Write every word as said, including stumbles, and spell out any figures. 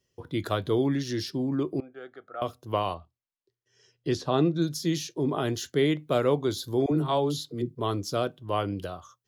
die katholische Schule untergebracht war. Es handelt sich um ein spätbarockes Wohnhaus mit Mansardwalmdach.